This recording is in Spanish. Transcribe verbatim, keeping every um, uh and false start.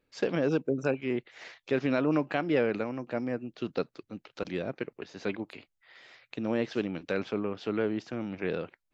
Se me hace pensar que, que al final uno cambia, ¿verdad? Uno cambia en su tatu- en totalidad, pero pues es algo que, que no voy a experimentar, solo, solo he visto en mi alrededor.